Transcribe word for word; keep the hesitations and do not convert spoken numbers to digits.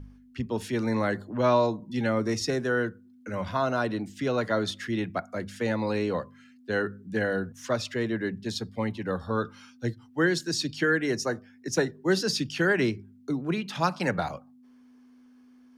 people feeling like, well, you know, they say they're, you know, Hannah, I didn't feel like I was treated by, like family, or they're they're frustrated or disappointed or hurt. Like, where's the security? It's like, it's like, where's the security? What are you talking about?